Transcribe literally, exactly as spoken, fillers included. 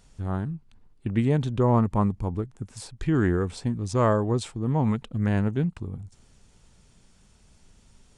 time, it began to dawn upon the public that the superior of Saint Lazare was for the moment a man of influence.